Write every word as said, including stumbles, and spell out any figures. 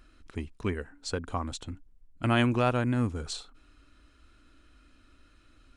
"Perfectly clear," said Conniston, "and I am glad I know this."